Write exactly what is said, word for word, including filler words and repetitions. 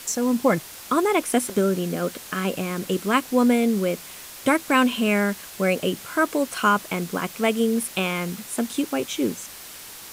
So important. On that accessibility note, I am a black woman with dark brown hair, wearing a purple top and black leggings and some cute white shoes.